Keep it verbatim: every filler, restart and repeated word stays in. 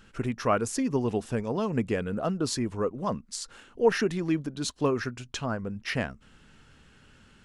Should he try to see the little thing alone again and undeceive her at once, or should he leave the disclosure to time and chance?